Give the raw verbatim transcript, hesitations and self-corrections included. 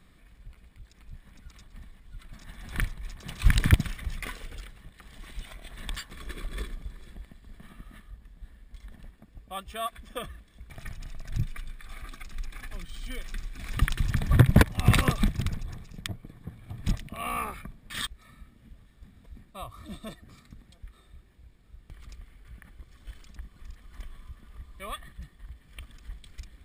Punch up. Oh shit. Oh. Oh. Oh. You know what?